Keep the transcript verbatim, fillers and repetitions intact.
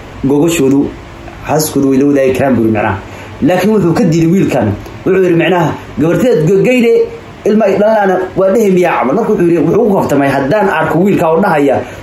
gogoshodu xaaskoodu ila wadaay karaan buu macnaha laakiin wuxuu ka dilay wiilkan wuxuu yiri macnaha gabarteed gogayde ilma idhalana waa dhehmiya camal markuu wuxuu wuxuu ku qoftamay haddaan arko wiilka oo dhahaya